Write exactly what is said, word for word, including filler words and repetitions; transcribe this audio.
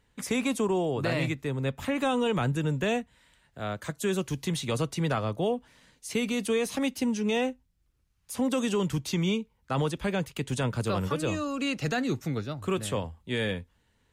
세 개 조로 네. 나뉘기 때문에 팔 강을 만드는데 각 조에서 두 팀씩 여섯 팀이 나가고 세 개 조의 삼 위 팀 중에 성적이 좋은 두 팀이 나머지 팔 강 티켓 두 장 가져가는 그러니까 확률이 거죠. 확률이 대단히 높은 거죠. 그렇죠. 네. 예.